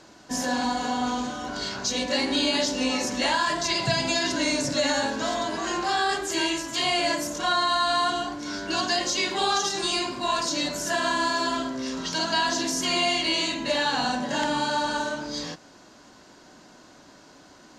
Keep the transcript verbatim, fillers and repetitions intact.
Чей-то нежный взгляд, чей-то нежный взгляд, но мать из детства. Ну до чего ж не хочется, что даже все ребята